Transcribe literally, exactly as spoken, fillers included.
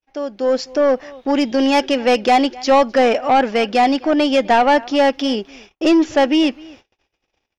तो दोस्तों, पूरी दुनिया के वैज्ञानिक चौंक गए और वैज्ञानिकों ने यह दावा किया कि इन सभी